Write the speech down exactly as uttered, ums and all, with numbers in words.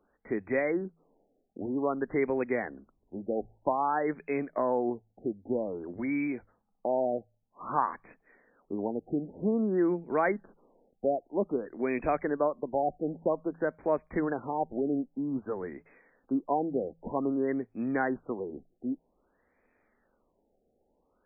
Today, we run the table again. We go five and oh today. We are hot. We want to continue, right? But look at it. When you're talking about the Boston Celtics at plus two and a half, winning easily. The under coming in nicely. The